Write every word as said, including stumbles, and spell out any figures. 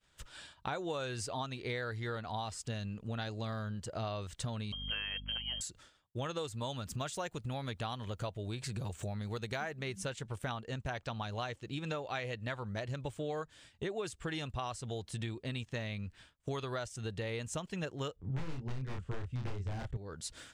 I was on the air here in Austin when I learned of Tony. One of those moments, much like with Norm Macdonald a couple weeks ago for me, where the guy had made such a profound impact on my life that even though I had never met him before, it was pretty impossible to do anything for the rest of the day, and something that li- really lingered for a few days afterwards.